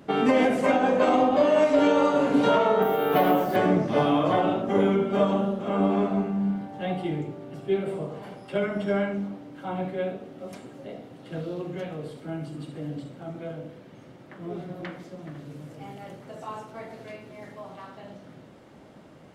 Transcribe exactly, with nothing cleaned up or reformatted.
Thank you. It's beautiful. Turn, turn, Hanukkah, to little drills, turns and spins. I'm going to... And uh, the boss part, the great miracle happened